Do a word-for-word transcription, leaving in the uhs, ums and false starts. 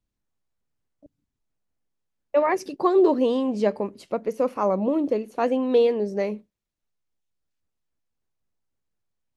Eu acho que quando rende, a com- tipo, a pessoa fala muito, eles fazem menos, né?